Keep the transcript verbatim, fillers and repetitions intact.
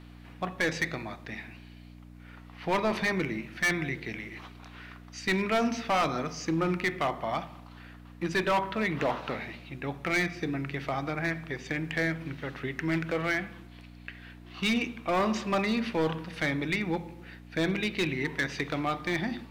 और पैसे कमाते हैं। फॉर द फैमिली, फैमिली के लिए। सिमरन्स फादर, सिमरन के पापा, इज ए डॉक्टर, एक डॉक्टर है, ये डॉक्टर है। सिमरन के फादर हैं, पेशेंट है, उनका ट्रीटमेंट कर रहे हैं। ही earns money for the family, वो फैमिली के लिए पैसे कमाते हैं।